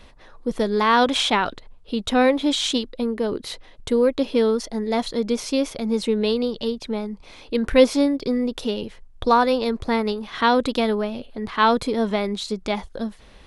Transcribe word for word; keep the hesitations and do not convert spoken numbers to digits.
With a loud shout, he turned his sheep and goats toward the hills and left Odysseus and his remaining eight men imprisoned in the cave, plotting and planning how to get away and how to avenge the death of